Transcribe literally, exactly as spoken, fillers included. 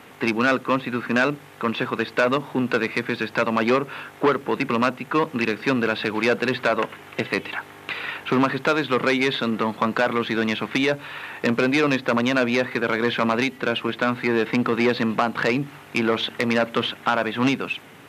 Tribunal Constitucional, Consejo de Estado, Junta de Jefes de Estado Mayor, Cuerpo Diplomático, Dirección de la Seguridad del Estado, etcétera. Sus Majestades los Reyes, don Juan Carlos y doña Sofía, emprendieron esta mañana viaje de regreso a Madrid tras su estancia de cinco días en Bahrein y los Emiratos Árabes Unidos.